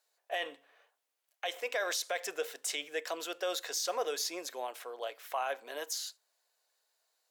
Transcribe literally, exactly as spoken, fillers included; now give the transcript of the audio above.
And I think I respected the fatigue that comes with those, because some of those scenes go on for like five minutes.